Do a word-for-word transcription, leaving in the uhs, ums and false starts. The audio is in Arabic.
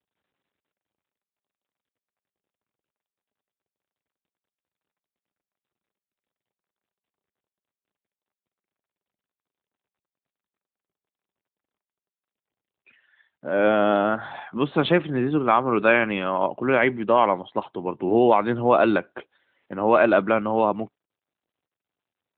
آه بص، انا شايف ان زيزو اللي عمله ده يعني هو كل لعيب بيدور على مصلحته برضه، وهو بعدين هو قال لك ان هو قال قبلها ان هو ممكن